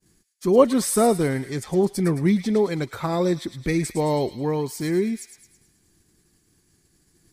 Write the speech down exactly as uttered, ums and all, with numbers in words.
Georgia Southern is hosting a regional in the College Baseball World Series.